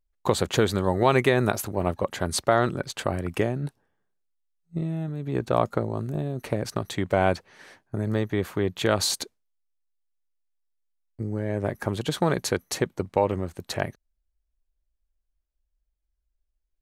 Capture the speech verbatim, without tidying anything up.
Of course, I've chosen the wrong one again. That's the one I've got transparent. Let's try it again. Yeah, maybe a darker one there. Okay, it's not too bad. And then maybe if we adjust where that comes, I just want it to tip the bottom of the text.